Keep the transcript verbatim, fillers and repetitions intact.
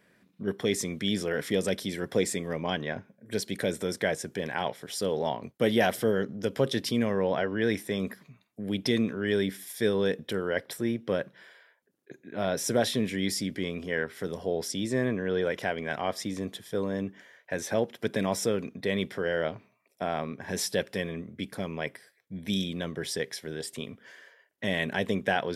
replacing Besler. It feels like he's replacing Romagna just because those guys have been out for so long. But yeah, for the Pochettino role, I really think we didn't really fill it directly, but uh, Sebastian Driussi being here for the whole season and really like having that off season to fill in has helped. But then also Danny Pereira um, has stepped in and become like the number six for this team. And I think that was